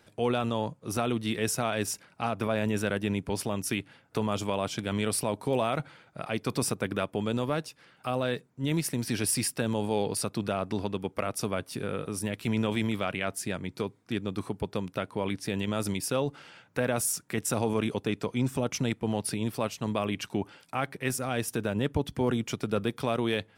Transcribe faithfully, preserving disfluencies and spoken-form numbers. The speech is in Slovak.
Oľano, Za ľudí, es a es a dvaja nezaradení poslanci Tomáš Valášek a Miroslav Kolár. Aj toto sa tak dá pomenovať, ale nemyslím si, že systémovo sa tu dá dlhodobo pracovať s nejakými novými variáciami. To jednoducho potom tá koalícia nemá zmysel. Teraz, keď sa hovorí o tejto inflačnej pomoci, inflačnom balíčku, ak es a es teda nepodporí, čo teda deklaruje,